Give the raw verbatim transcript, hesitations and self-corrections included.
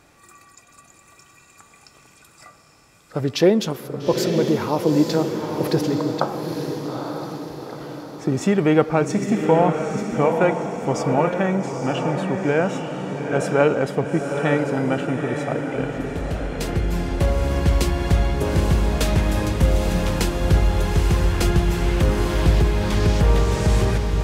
So have a change of approximately half a liter of this liquid. So you see the Vegapal sixty-four is perfect for small tanks measuring through glass, as well as for big tanks and measuring to the side glass.